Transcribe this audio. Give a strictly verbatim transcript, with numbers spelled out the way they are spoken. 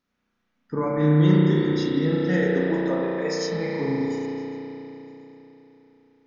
Probabilmente l'incidente è dovuto alle pessime condizioni.